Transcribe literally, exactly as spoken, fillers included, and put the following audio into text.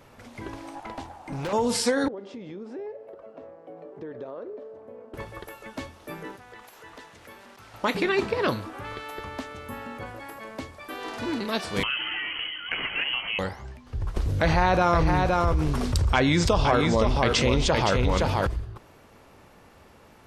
No, sir. Once you use it, they're done? Why can't I get them? Hmm, that's weird. I had, um... I had, um... I used a hard I used one. A hard I changed one. a hard I changed one. A hard